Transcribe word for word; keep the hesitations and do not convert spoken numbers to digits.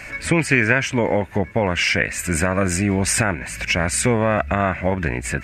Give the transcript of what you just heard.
Sunce je izašlo oko pola šest, zalazi u osamnaest časova, a obdanica